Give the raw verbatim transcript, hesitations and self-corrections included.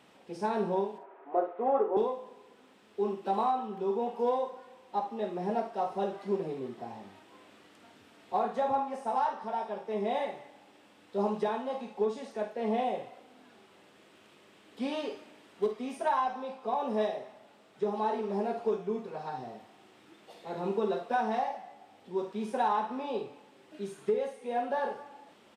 किसान हो, मजदूर हो, उन तमाम लोगों को अपने मेहनत का फल क्यों नहीं मिलता है। और जब हम ये सवाल खड़ा करते हैं तो हम जानने की कोशिश करते हैं कि वो तीसरा आदमी कौन है जो हमारी मेहनत को लूट रहा है। और हमको लगता है कि वो तीसरा आदमी इस देश के अंदर